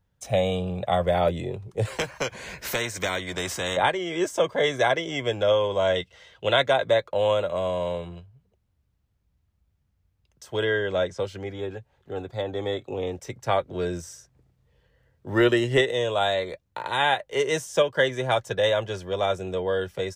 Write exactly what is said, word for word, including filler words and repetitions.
maintain our value. Face value, they say. I didn't, it's so crazy. I didn't even know, like, when I got back on um, Twitter, like social media during the pandemic, when TikTok was really hitting, like, I, it, it's so crazy how today I'm just realizing the word face